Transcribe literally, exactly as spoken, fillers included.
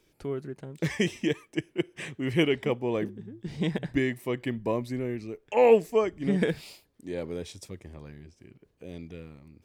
two or three times. Yeah, dude. We've hit a couple like yeah. big fucking bumps. You know, you're just like, oh fuck, you know. Yeah, but that shit's fucking hilarious, dude. And um,